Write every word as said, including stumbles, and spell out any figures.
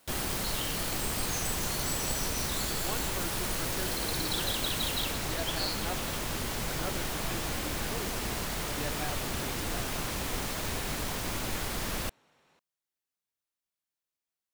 One person pretends to be rich, yet has nothing. Another pretends to be clean, yet has nothing.